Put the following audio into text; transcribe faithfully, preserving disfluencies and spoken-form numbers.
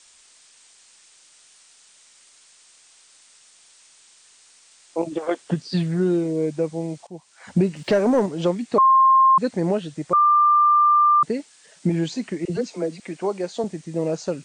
On dirait le petit jeu d'avant mon cours. Mais carrément, j'ai envie de te mais moi j'étais pas mais je sais que Edith m'a dit que toi, Gaston, t'étais dans la salle.